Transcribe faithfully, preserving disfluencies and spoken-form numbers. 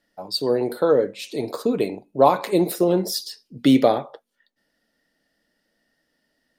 styles were encouraged, including rock-influenced bebop,